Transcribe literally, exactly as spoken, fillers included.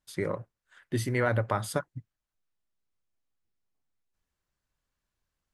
Sil. Di sini ada pasar.